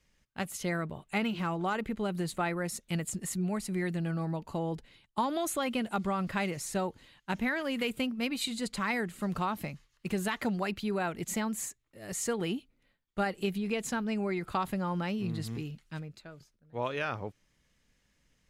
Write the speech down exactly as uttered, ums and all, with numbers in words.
That's terrible. Anyhow, a lot of people have this virus, and it's, it's more severe than a normal cold, almost like an, a bronchitis. So apparently they think maybe she's just tired from coughing, because that can wipe you out. It sounds uh, silly, but if you get something where you're coughing all night, you mm-hmm. just be, I mean, toast. Well, yeah.